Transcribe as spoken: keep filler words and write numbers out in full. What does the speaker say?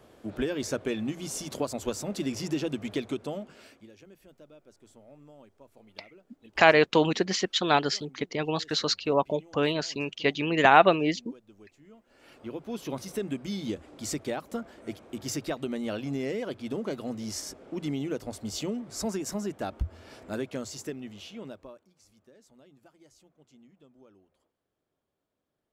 Vous plaire, il s'appelle Nuvici trois cent soixante, il existe déjà depuis quelques temps. Il a jamais fait un tabac parce que son rendement est pas formidable. Cara, eu tô muito decepcionado assim, porque tem algumas pessoas que eu acompanho assim, que admirava mesmo. Il repose sur un système de billes qui s'écartent et, et qui s'écartent de manière linéaire et qui donc agrandissent ou diminuent la transmission sans, sans étape. Avec un système Nuvici, on n'a pas X vitesse, on a une variation continue d'un bout à l'autre.